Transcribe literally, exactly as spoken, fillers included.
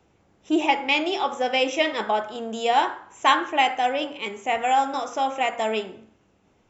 He had many observation about India, some flattering and several not so flattering.